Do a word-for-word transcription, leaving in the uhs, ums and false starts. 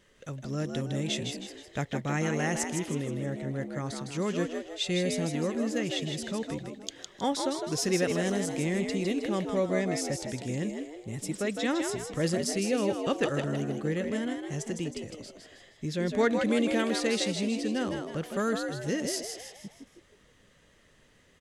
of blood donations. Doctor Baya Lasky from the American Red Cross of Georgia shares how the organization is coping. Also, the City of Atlanta's Guaranteed Income Program is set to begin. Nancy Flake Johnson, President and C E O of the Urban League of Greater Atlanta, has the details. These are important community conversations you need to know. But first, this.